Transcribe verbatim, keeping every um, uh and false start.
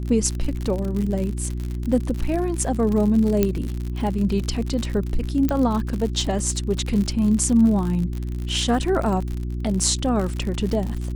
Appius Pictor relates that the parents of a Roman lady, having detected her picking the lock of a chest which contained some wine, shut her up and starved her to death.